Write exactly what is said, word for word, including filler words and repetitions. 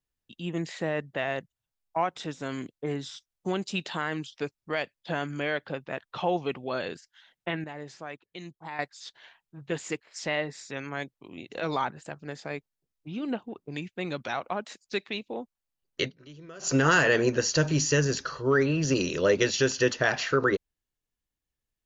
even said that autism is twenty times the threat to America that COVID was, and that it's like impacts the success and like a lot of stuff. And it's like, do you know anything about autistic people? It, he must not. I mean, the stuff he says is crazy. Like it's just detached from reality.